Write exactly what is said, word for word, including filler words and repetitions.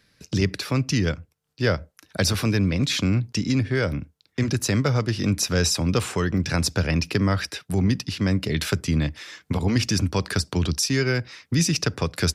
Lebt von dir. Ja, also von den Menschen, die ihn hören. Im Dezember habe ich in zwei Sonderfolgen transparent gemacht, womit ich mein Geld verdiene, warum ich diesen Podcast produziere, wie sich der Podcast